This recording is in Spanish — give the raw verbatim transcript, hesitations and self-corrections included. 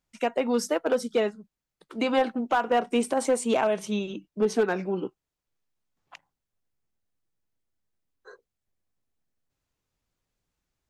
te guste, pero si quieres, dime algún par de artistas y así, a ver si me suena alguno.